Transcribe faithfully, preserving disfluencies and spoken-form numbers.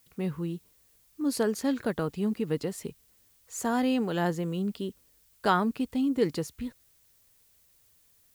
میں ہوئی مسلسل کٹوتیوں کی وجہ سے سارے ملازمین کی کام کے تئیں دلچسپی